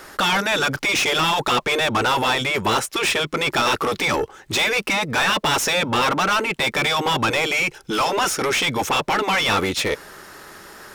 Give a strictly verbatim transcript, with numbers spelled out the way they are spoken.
કાળને લગતી શિલાઓ કાપીને બનાવાયેલી વાસ્તુશિલ્પની કલાકૃતિઓ જેવી કે ગયા પાસે બાર્બરાની ટેકરીઓમાં બનેલી લોમસ ઋષિ ગુફા પણ મળી આવી છે.